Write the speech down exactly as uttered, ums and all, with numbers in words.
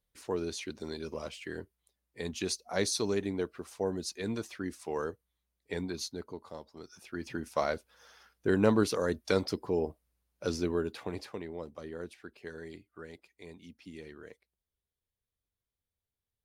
for this year than they did last year, and just isolating their performance in the three four and this nickel complement, the three three five, their numbers are identical as they were to twenty twenty-one by yards per carry rank and E P A rank.